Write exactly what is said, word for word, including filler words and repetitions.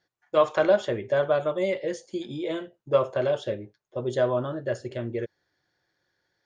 داوطلب شوید. در برنامه اس تی ای ام داوطلب شوید تا به جوانان دست کم گرفته